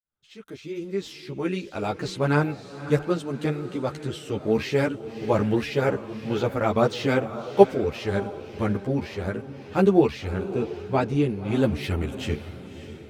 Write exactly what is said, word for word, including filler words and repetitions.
چھِ کٔشیٖر ہٕنٛدِس شُمٲلی علاقس وَنان یَتھ منٛز وٕنکیٚن کہِ وقتہٕ سوپور شہر، ورمُل شہر، مظفر آباد شہر، کۄپوور شہر، بنڈپور شہر، ہندوور شہر تہٕ وادی نیلم شٲمِل چھِ۔